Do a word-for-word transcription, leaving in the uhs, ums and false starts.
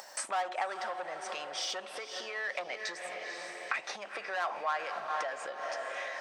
like Ellie Tolvanen's game should fit here, and it just, I can't figure out why it doesn't.